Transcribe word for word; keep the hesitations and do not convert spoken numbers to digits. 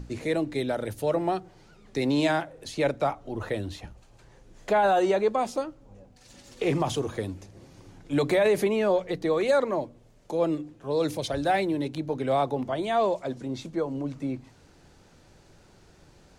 Dijeron que la reforma tenía cierta urgencia. Cada día que pasa es más urgente. Lo que ha definido este gobierno, con Rodolfo Saldain y un equipo que lo ha acompañado, al principio multi